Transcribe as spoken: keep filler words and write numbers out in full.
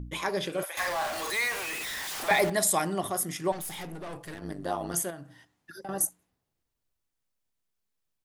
حاجه شغال في حاجه بقى مدير بعد نفسه عننا خالص، مش اللي هو مصاحبنا بقى والكلام من ده، او مثلا أنا مثلا